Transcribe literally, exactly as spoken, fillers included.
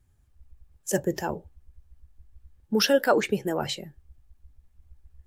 Zapytał. Muszelka uśmiechnęła się.